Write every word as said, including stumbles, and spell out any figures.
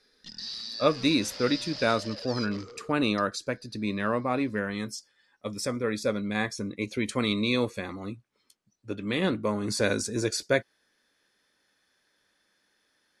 Of these, thirty-two thousand four hundred twenty are expected to be narrow-body variants of the seven thirty-seven MAX and A three twenty neo family. The demand, Boeing says, is expected